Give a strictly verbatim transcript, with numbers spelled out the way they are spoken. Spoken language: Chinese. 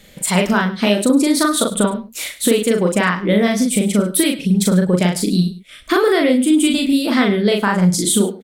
财团还有中间商手中，所以这个国家仍然是全球最贫穷的国家之一。他们的人均 G D P 和人类发展指数